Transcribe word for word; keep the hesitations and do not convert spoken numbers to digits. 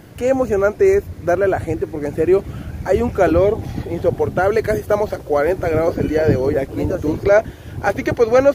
Qué emocionante es darle a la gente, porque en serio hay un calor insoportable, casi estamos a cuarenta grados el día de hoy aquí en Tuxtla. Así que pues bueno,